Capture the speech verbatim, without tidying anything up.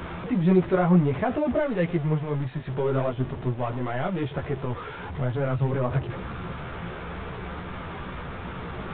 Typ ženy, ktorá ho nechá to opraviť, aj keď možno by si si povedala, že toto zvládnem aj ja, vieš, takéto, moja žena raz hovorila taký